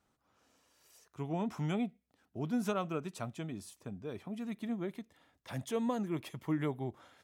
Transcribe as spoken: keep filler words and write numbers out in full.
그러고 보면 분명히 모든 사람들한테 장점이 있을 텐데 형제들끼리는 왜 이렇게 단점만 그렇게 보려고